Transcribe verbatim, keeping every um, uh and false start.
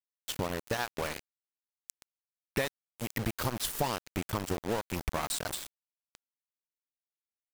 Let's run it that way. Then it becomes fun. It becomes a working process.